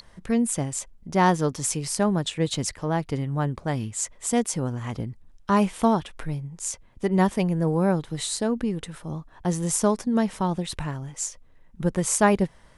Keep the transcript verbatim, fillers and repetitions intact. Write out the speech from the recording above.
The princess, dazzled to see so much riches collected in one place, said to Aladdin, "I thought, Prince, that nothing in the world was so beautiful as the Sultan my father's palace, but the sight of